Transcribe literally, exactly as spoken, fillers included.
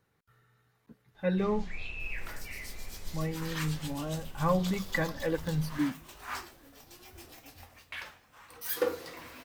Hello, my name is Mohan. How big can elephants be?